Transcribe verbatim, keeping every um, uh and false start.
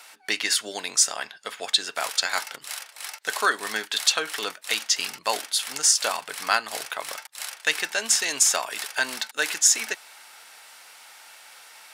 biggest warning sign of what is about to happen. The crew removed a total of eighteen bolts from the starboard manhole cover. They could then see inside, and they could see the